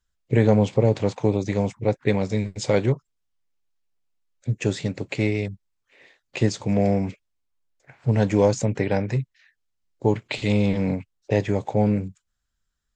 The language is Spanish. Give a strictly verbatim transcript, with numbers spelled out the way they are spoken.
Pero digamos para otras cosas, digamos para temas de ensayo, yo siento que, que es como una ayuda bastante grande porque te ayuda con,